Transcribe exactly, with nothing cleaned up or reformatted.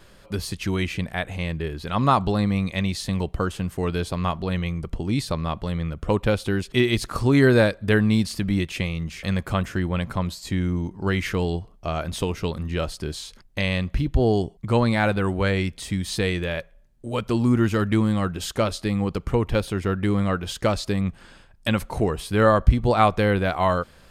the situation at hand is. And I'm not blaming any single person for this. I'm not blaming the police. I'm not blaming the protesters. It's clear that there needs to be a change in the country when it comes to racial uh, and social injustice. And people going out of their way to say that what the looters are doing are disgusting, what the protesters are doing are disgusting. And of course, there are people out there that are